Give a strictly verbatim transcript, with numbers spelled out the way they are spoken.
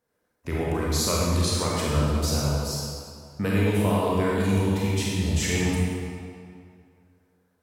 They will bring sudden destruction on themselves. Many will follow their evil teaching and shameful